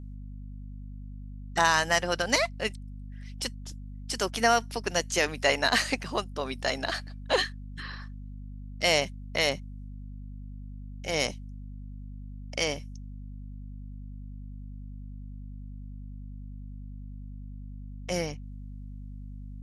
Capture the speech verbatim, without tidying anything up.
ああ、なるほどね。うちょっと、ちょっと沖縄っぽくなっちゃうみたいな。本島みたいな。ええ、ええ、ええ、ええ。ええ